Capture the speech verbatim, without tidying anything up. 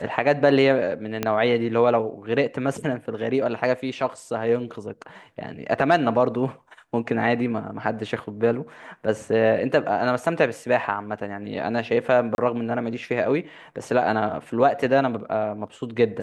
الحاجات بقى اللي هي من النوعية دي، اللي هو لو غرقت مثلا في الغريق ولا حاجة، في شخص هينقذك. يعني اتمنى برضو ممكن عادي ما ما حدش ياخد باله. بس آه، انت بقى، انا بستمتع بالسباحة عامة. يعني انا شايفها بالرغم ان انا ماليش فيها قوي، بس لا، انا في الوقت ده انا ببقى مبسوط جدا.